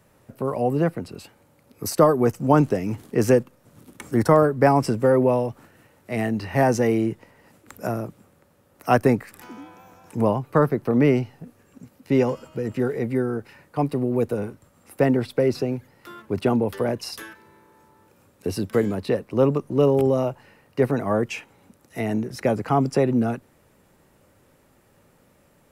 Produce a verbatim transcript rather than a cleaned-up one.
for all the differences. Let's start with one thing, is that the guitar balances very well and has a, uh, I think, well, perfect for me feel. But if you're, if you're comfortable with a Fender spacing with jumbo frets, this is pretty much it. A little bit, little uh, different arch, and it's got the compensated nut.